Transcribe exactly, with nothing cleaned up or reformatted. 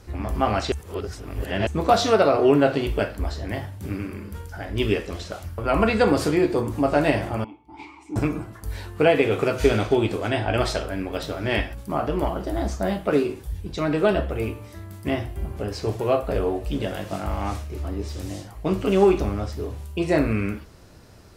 ままあまあそうですのでね。昔はだからオールナイトニッポンやってましたよね。うん。はい、に部やってました。あんまりでもそれ言うとまたね、あの、フライデーが食らったような講義とかね、ありましたからね、昔はね。まあでもあれじゃないですかね、やっぱり一番でかいのはやっぱりね、やっぱり創価学会は大きいんじゃないかなっていう感じですよね。本当に多いと思いますよ。以前、